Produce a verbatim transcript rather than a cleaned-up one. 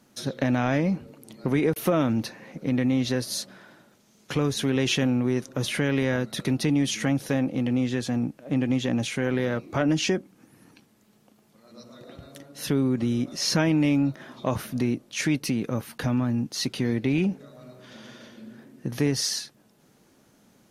and I reaffirmed Indonesia's close relation with Australia to continue strengthen Indonesia's and Indonesia and Australia partnership through the signing of the Treaty of Common Security. This